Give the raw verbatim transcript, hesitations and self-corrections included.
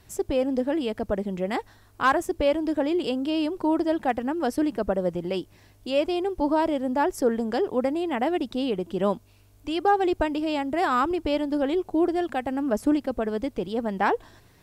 அரசு பேருந்துகள் இயக்கப்படுகின்றன. அரசு பேருந்துகளில் எங்கேயும் கூடுதல் கட்டணம் வசூலிக்கப்படுவதில்லை. ஏதேனும் புகார் இருந்தால் சொல்லுங்கள், உடனே நடவடிக்கை எடுக்கிறோம். தீபாவளி பண்டிகை அன்று ஆம்னி பேருந்துகளில் கூடுதல் கட்டணம் வசூலிக்கப்படுவது தெரியவந்தால்